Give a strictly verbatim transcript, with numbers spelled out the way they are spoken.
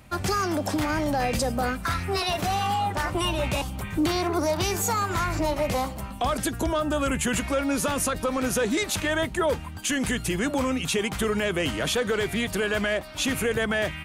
Bak lan bu kumanda acaba? Ah nerede, bak nerede? Bir bulabilsem ah nerede? Artık kumandaları çocuklarınızdan saklamanıza hiç gerek yok. Çünkü T V Bunun içerik türüne ve yaşa göre filtreleme, şifreleme,